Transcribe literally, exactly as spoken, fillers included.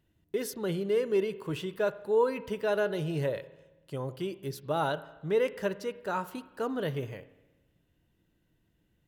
इस महीने मेरी खुशी का कोई ठिकाना नहीं है क्योंकि इस बार मेरे खर्चे काफ़ी कम रहे हैं।